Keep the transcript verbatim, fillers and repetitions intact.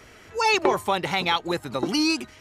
Way more fun to hang out with in the league